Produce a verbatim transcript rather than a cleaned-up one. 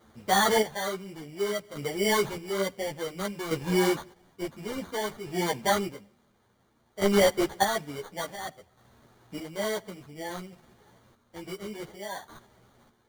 Die Bible tells you to live from the wars of Europe over a number of years. Its resources were abundant. And yet it's obvious what happened. The Americans won and the English lost.